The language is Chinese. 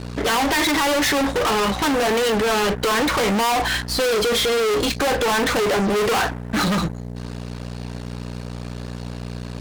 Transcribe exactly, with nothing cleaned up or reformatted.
然后但是它又是呃混的那个短腿猫，所以就是一个短腿的母短。